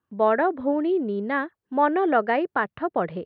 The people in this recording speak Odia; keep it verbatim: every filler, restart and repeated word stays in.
ବଡ଼ ଭଉଣୀ ନୀନା ମନ ଲଗାଇ ପାଠ ପଢ଼େ ।